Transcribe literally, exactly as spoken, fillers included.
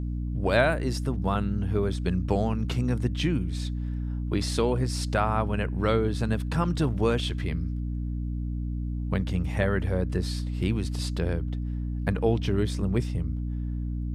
Where is the one who has been born King of the Jews? We saw his star when it rose and have come to worship him." When King Herod heard this, he was disturbed, and all Jerusalem with him.